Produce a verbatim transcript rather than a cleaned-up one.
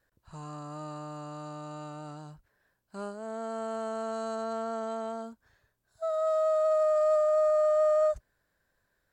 ha, ha.